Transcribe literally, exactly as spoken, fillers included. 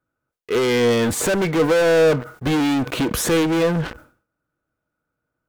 And Sammy Guevara beating Kip Sabian.